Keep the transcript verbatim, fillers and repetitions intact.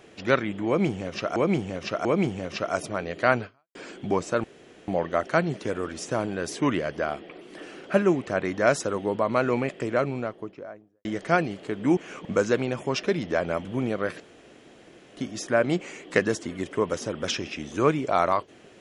گەڕی دووەمی هێرشە ئەوەمی هێرشە ئەوەمی هێرشە ئاسمانیەکان بۆ سەر مۆڵگاکانی تێرۆریستان لە سووریادا. هەر لە وتارەیدا سەرۆک ئۆباما لۆمەی قەیران و ناکۆچی ئاینیەکانی کردو بە زەمینە خۆشکەری دانابوونی ڕێکی ئیسلامی کە دەستی گرتووە بەسەر بەشێکی زۆری عێراق